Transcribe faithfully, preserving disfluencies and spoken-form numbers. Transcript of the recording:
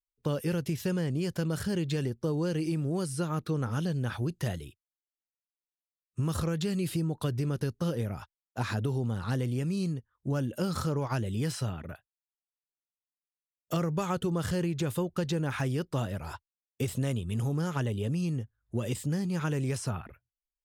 الطائرة ثمانية مخارج للطوارئ موزعة على النحو التالي: مخرجان في مقدمة الطائرة، أحدهما على اليمين والآخر على اليسار. أربعة مخارج فوق جناحي الطائرة، اثنان منهما على اليمين واثنان على اليسار.